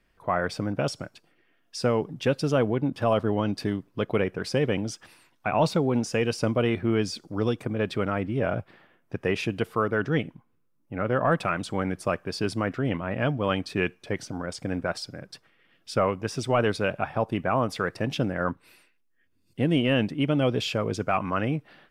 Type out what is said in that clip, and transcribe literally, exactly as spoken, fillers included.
require some investment. So just as I wouldn't tell everyone to liquidate their savings, I also wouldn't say to somebody who is really committed to an idea that they should defer their dream. You know, there are times when it's like, this is my dream. I am willing to take some risk and invest in it. So this is why there's a, a healthy balance or a tension there. In the end, even though this show is about money,